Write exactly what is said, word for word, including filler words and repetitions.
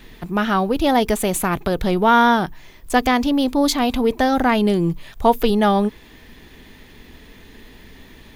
มหาวิทยาลัยเกษตรศาสตร์เปิดเผยว่าจากการที่มีผู้ใช้ Twitter รายหนึ่งพบฝีน้อง